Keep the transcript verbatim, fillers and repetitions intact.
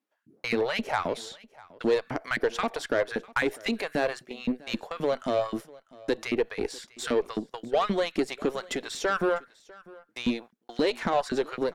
a lake house, the way that Microsoft describes it, I think of that as being the equivalent of the database. So the, the one lake is equivalent to the server, the lake house is equivalent